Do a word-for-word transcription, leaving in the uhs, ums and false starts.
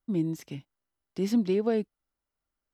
menneske, det som lever i